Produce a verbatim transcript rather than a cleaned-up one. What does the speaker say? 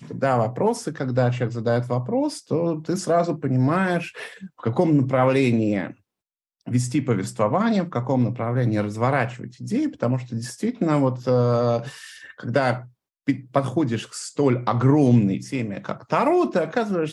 Да, вопросы, когда человек задает вопрос, то ты сразу понимаешь, в каком направлении вести повествование, в каком направлении разворачивать идеи, потому что действительно вот когда подходишь к столь огромной теме, как Таро, ты оказываешься